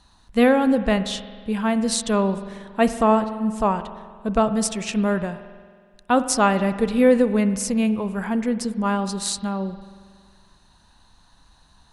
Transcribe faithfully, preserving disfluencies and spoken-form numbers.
There on the bench behind the stove, I thought and thought about Mister Shimerda. Outside, I could hear the wind singing over hundreds of miles of snow.